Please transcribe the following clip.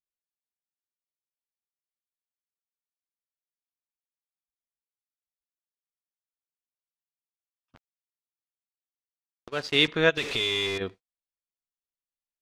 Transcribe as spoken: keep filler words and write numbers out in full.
Pues sí, fíjate que